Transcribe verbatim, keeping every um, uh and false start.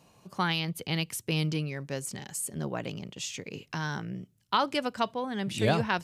clients and expanding your business in the wedding industry? Um, I'll give a couple, and I'm sure yeah. you have